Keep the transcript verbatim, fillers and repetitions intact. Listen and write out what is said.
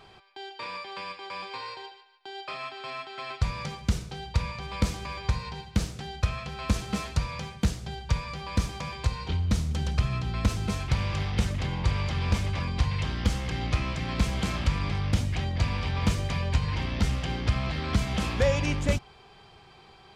Lady, take